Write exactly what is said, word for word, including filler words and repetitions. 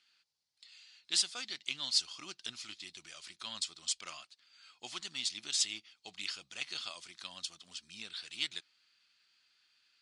Dis 'n feit dat Engels 'n groot invloed het op die Afrikaans wat ons praat, of moet 'n mens liewer sê op die gebrekkige Afrikaans wat ons meer geredelik